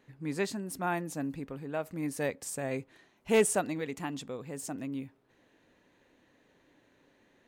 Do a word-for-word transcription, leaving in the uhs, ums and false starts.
musicians' minds and people who love music to say, here's something really tangible, here's something you